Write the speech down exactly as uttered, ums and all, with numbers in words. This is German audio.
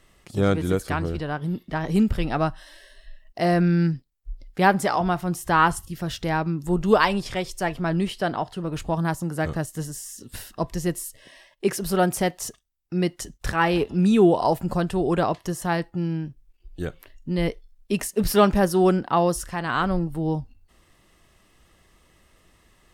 Ja, ich will es jetzt gar nicht wieder dahin, dahin bringen, aber ähm, wir hatten es ja auch mal von Stars, die versterben, wo du eigentlich recht, sag ich mal, nüchtern auch drüber gesprochen hast und gesagt ja. hast, das ist, ob das jetzt X Y Z mit drei Mio auf dem Konto oder ob das halt ein, ja. eine X Y-Person aus, keine Ahnung wo,